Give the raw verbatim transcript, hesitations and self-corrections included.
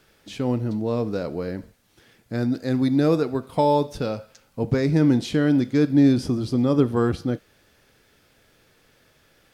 showing him love that way. And and we know that we're called to obey him and sharing the good news. So there's another verse next.